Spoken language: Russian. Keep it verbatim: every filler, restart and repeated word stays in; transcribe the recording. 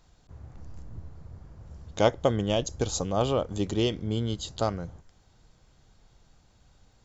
как поменять персонажа в игре мини титаны